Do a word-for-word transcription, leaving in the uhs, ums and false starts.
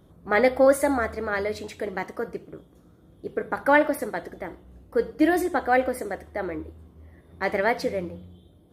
మన కోసం మాత్రమే ఆలోచించుకొని బతకొద్దు. ఇప్పుడు ఇప్పుడు పక్క వాళ్ళ కోసం బతుకుతాం, కొద్ది రోజులు పక్క వాళ్ళ కోసం బతుకుతామండి. ఆ తర్వాత చూడండి